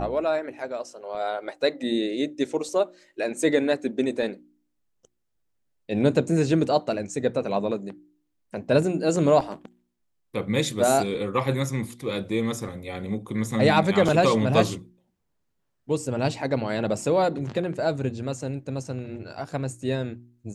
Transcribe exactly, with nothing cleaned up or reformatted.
ولا هيعمل حاجة أصلا، هو محتاج يدي فرصة الأنسجة إنها تتبني تاني. إن أنت بتنزل جيم بتقطع الأنسجة بتاعت العضلات دي، فأنت لازم لازم راحة. طب ماشي، بس فهي الراحه دي مثلا المفروض تبقى قد ايه مثلا؟ يعني ممكن مثلا على فكرة عشان تبقى ملهاش ملهاش منتظم. بص، ملهاش حاجة معينة، بس هو بنتكلم في افريج مثلا، أنت مثلا خمس أيام